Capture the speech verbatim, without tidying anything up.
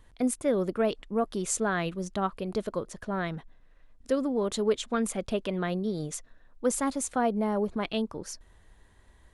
and still the great rocky slide was dark and difficult to climb, though the water which once had taken my knees was satisfied now with my ankles.